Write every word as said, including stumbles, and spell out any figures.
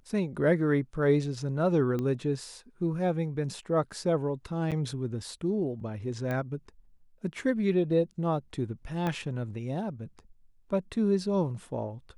Saint Gregory praises another religious who, having been struck several times with a stool by his abbot, attributed it not to the passion of the abbot, but to his own fault.